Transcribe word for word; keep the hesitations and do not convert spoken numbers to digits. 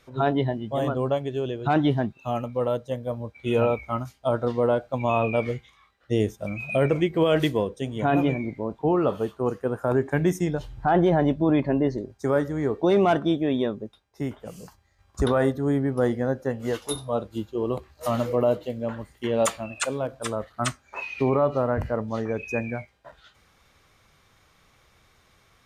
ਹਾਂਜੀ ਹਾਂਜੀ ਭਾਈ ਦੋ ਡੰਗ ਝੋਲੇ ਵਿੱਚ। ਹਾਂਜੀ ਹਾਂਜੀ ਥਣ ਬੜਾ ਚੰਗਾ ਮੁੱਠੀ ਵਾਲਾ ਥਣ, ਆਰਡਰ ਬੜਾ ਕਮਾਲ ਦਾ ਬਈ ਦੇਖ ਸਾਨੂੰ ਆਰਡਰ ਦੀ ਕੁਆਲਿਟੀ ਬਹੁਤ ਚੰਗੀ ਹੈ। ਹਾਂਜੀ ਹਾਂਜੀ ਬਹੁਤ। ਖੋਲ ਲਾ ਬਈ ਤੋੜ ਕੇ ਦਿਖਾ ਦੇ। ਠੰਡੀ ਸੀਲ। ਹਾਂਜੀ ਹਾਂਜੀ ਪੂਰੀ ਠੰਡੀ ਸੀਲ। ਚਵਾਈ ਚੂਈ ਹੋ ਕੋਈ ਮਰਜ਼ੀ ਚ ਹੋਈ ਆ ਬਈ। ਠੀਕ ਆ ਬਈ ਚਵਾਈ ਚੂਈ ਵੀ ਬਾਈ ਕਹਿੰਦਾ ਚੰਗੀ ਆ, ਕੋਈ ਮਰਜ਼ੀ ਚੋਲੋ। ਥਣ ਬੜਾ ਚੰਗਾ ਮੁੱਠੀ ਵਾਲਾ ਥਣ, ਕੱਲਾ ਕੱਲਾ ਥਣ, ਤੋਰਾ ਤਾਰਾ ਕਰਮ ਵਾਲੀ ਦਾ ਚੰਗਾ।